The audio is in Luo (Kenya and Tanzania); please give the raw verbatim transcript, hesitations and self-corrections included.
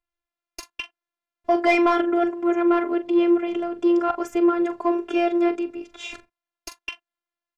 Ogai mar duond bura mar O D M Raila Odinga osemanyo kom ker nyadibich.